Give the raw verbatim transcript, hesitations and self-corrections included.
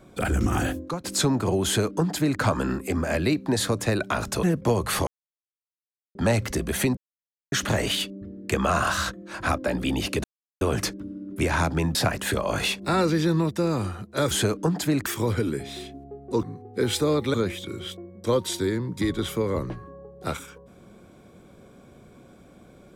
Allemal. Gott zum Gruße und willkommen im Erlebnishotel Arthur Burgfort. Mägde befinden Gespräch. Gemach. Habt ein wenig Geduld. Wir haben in Zeit für euch. Ah, Sie sind noch da. Öffse und will fröhlich. Und es dort recht ist. Trotzdem geht es voran. Ach.